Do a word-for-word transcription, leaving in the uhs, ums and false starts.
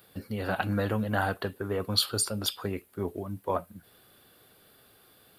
Ihre Anmeldung innerhalb der Bewerbungsfrist an das Projektbüro in Bonn.